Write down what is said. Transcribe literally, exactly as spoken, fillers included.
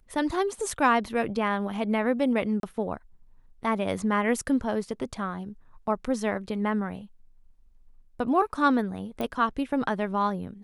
Sometimes the scribes wrote down what had never been written before, that is, matters composed at the time or preserved in memory. But more commonly, they copied from other volumes.